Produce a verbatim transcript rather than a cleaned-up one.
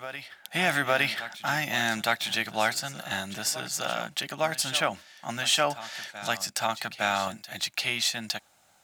Hey everybody, I am Doctor Jacob Larson, and this is uh, Jacob Larson Show. On this show, I'd like to talk about education, technology,